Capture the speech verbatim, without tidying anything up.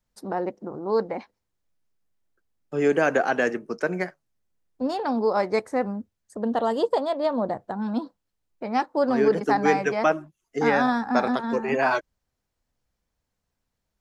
balik dulu deh. Oh yaudah, ada ada jemputan nggak? Ini nunggu ojek Sam. Sebentar lagi kayaknya dia mau datang nih. Kayaknya aku nunggu oh, di sana aja. Depan. Iya, uh, uh, ntar uh, takut ya.